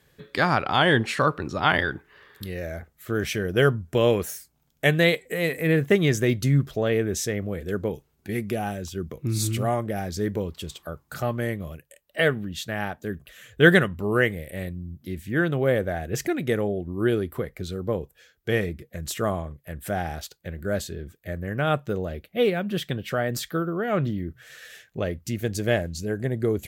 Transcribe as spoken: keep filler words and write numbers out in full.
God, iron sharpens iron. Yeah, for sure. They're both, and they, and the thing is, they do play the same way. They're both big guys. They're both mm-hmm. strong guys. They both just are coming on every snap. They're they're gonna bring it, and if you're in the way of that, it's gonna get old really quick because they're both big and strong and fast and aggressive, and they're not the like, hey, I'm just gonna try and skirt around you like defensive ends. They're gonna go